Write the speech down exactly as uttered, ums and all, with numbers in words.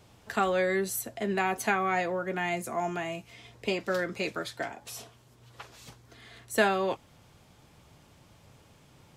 colors, and that's how I organize all my paper and paper scraps. So